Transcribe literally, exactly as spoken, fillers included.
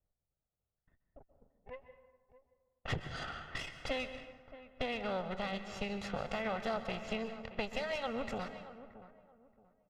这这个我不太清楚，但是我知道北京北京那个卤煮